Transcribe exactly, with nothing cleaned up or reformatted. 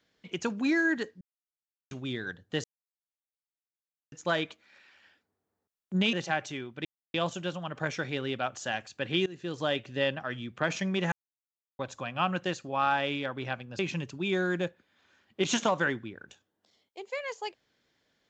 it's a weird, weird. This, it's like Nate the tattoo, but he also doesn't want to pressure Haley about sex. But Haley feels like, then are you pressuring me to have? What's going on with this? Why are we having this conversation? It's weird. It's just all very weird. In fairness, like,